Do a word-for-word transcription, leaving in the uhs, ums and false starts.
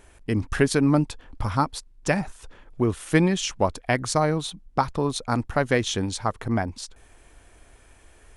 Imprisonment, perhaps death, will finish what exiles, battles, and privations have commenced.